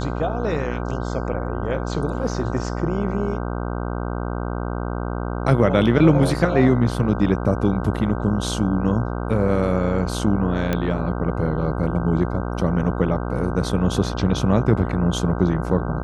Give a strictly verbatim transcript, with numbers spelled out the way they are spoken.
musicale non saprei, eh. Secondo me se descrivi... Ah, guarda, a livello musicale io mi sono dilettato un pochino con Suno. Uh, Suno è Elia, quella per, per la musica, cioè almeno quella, adesso non so se ce ne sono altre perché non sono così informato.